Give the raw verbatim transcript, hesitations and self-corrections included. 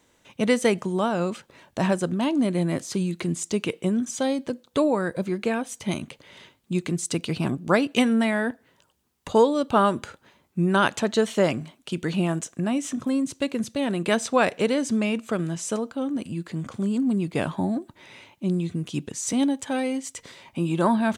It is a glove that has a magnet in it so you can stick it inside the door of your gas tank. You can stick your hand right in there, pull the pump, not touch a thing. Keep your hands nice and clean, spick and span. And guess what? It is made from the silicone that you can clean when you get home, and you can keep it sanitized, and you don't have